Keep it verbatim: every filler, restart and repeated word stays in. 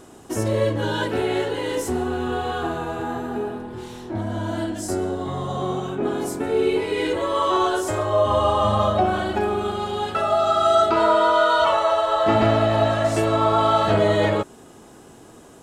Sing a hill is high, and so must be the soul, my good old Lord.